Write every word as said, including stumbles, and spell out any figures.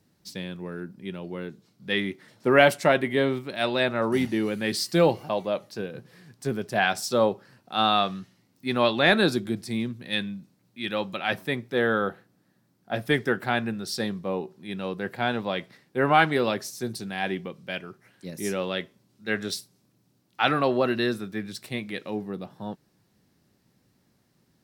stand where you know where they the refs tried to give Atlanta a redo and they still held up to to the task. So um, you know Atlanta is a good team, and you know, but I think they're I think they're kind of in the same boat. You know, they're kind of like they remind me of like Cincinnati but better. Yes. You know, like they're just I don't know what it is that they just can't get over the hump.